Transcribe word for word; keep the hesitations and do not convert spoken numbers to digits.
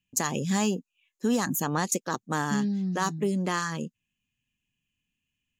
ใจให้ทุกอย่างสามารถจะกลับมาราบรื่นได้